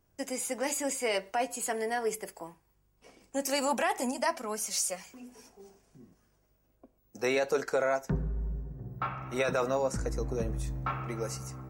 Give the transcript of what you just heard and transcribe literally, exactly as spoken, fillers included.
Ты согласился пойти со мной на выставку. Но твоего брата не допросишься. Да я только рад. Я давно вас хотел куда-нибудь пригласить.